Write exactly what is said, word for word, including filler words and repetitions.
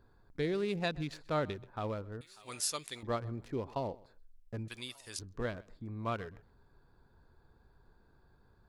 Barely had he started, however, when something brought him to a halt, and beneath his breath he muttered,